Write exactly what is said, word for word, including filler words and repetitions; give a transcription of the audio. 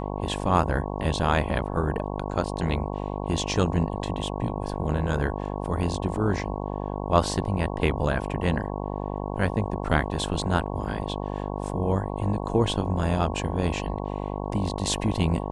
his father, as I have heard, accustoming his children to dispute with one another for his diversion, while sitting at table after dinner. But I think the practice was not wise, for in the course of my observation, these disputing